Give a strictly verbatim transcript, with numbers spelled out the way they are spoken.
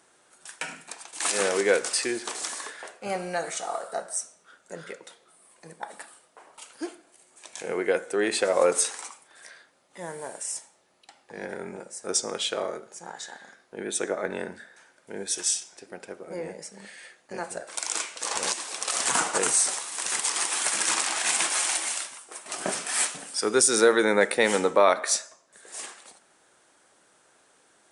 Yeah, we got two. And another shallot that's been peeled in the bag. Yeah, we got three shallots. And this. And this. That's not a shallot. It's not a shallot. Maybe it's like an onion. Maybe it's just a different type of onion. Maybe it's not. And yeah. That's it. Okay. So this is everything that came in the box.